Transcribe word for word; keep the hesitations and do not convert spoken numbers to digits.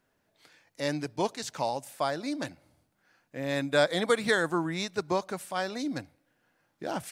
And the book is called Philemon. And uh, anybody here ever read the book of Philemon? Yeah,